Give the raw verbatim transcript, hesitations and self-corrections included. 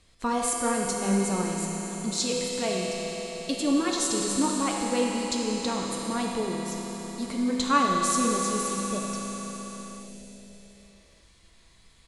Fire sprang to Mary's eyes, and she exclaimed, "If your Majesty does not like the way we do and dance at my balls, you can retire as soon as you see fit."